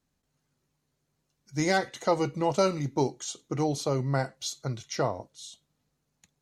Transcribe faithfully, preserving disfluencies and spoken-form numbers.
The Act covered not only books but also maps and charts.